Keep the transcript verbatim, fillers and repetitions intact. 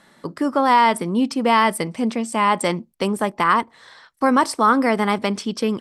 Google ads and YouTube ads and Pinterest ads and things like that for much longer than I've been teaching